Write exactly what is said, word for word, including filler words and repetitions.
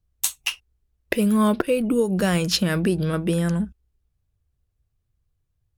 Piŋo pe idwog gang i ceng abic mabino?